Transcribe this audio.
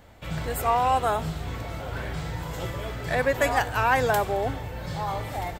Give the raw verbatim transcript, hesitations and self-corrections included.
Just all the, everything at eye level. Oh, okay.